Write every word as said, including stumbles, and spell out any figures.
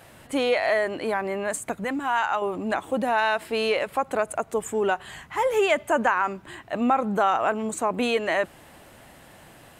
يعني نستخدمها أو نأخذها في فترة الطفولة، هل هي تدعم مرضى المصابين